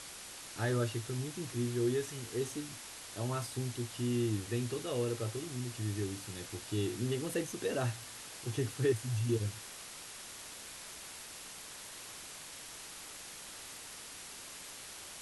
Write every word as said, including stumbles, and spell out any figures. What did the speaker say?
Ah, eu achei que foi muito incrível. E assim, esse é um assunto que vem toda hora pra todo mundo que viveu isso, né? Porque ninguém consegue superar o que que foi esse dia.